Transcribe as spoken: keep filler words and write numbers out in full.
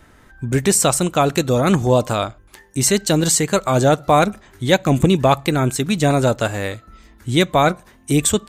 British शासनकाल के दौरान हुआ था। इसे चंद्रशेखर आज़ाद पार्क या कंपनी बाग के नाम से भी जाना जाता है। ये पार्क एक सौ